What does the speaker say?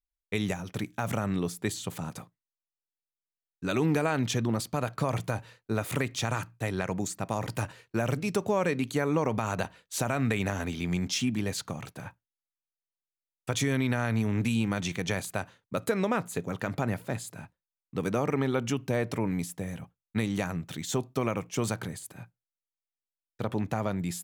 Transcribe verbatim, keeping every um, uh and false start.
e gli altri avranno lo stesso fato. La lunga lancia ed una spada corta, la freccia ratta e la robusta porta, l'ardito cuore di chi a loro bada, saran dei nani l'invincibile scorta. Facevano i nani un dì magiche gesta, battendo mazze qual campane a festa, dove dorme laggiù tetro un mistero, negli antri sotto la rocciosa cresta. Trapuntavan di